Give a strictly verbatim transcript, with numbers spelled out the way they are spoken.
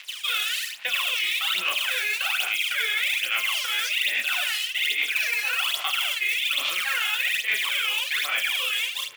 Stiamo utilizzando la modalità di riferimento della nostra azienda e vi presenterò anche il nostro canale e quello che faremo